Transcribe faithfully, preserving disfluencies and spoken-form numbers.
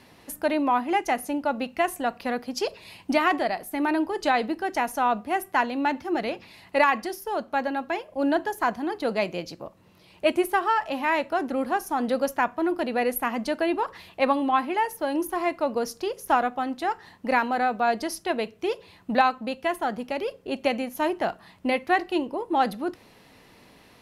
खासकर महिला चाषी विकास लक्ष्य रखी जहाद्वारा सेमानंकु जैविक चाष अभ्यास तालीम माध्यम राजस्व उत्पादन पर उन्नत साधन जोगाई दिया। एथिसह यह एक दृढ़ संजोग स्थापन करिबारे साहाय्य करिबो एवं महिला स्वयं सहायक गोष्ठी सरपंच ग्रामर वयोज्येष्ठ व्यक्ति ब्लॉक विकास अधिकारी इत्यादि सहित नेटवर्किंग को मजबूत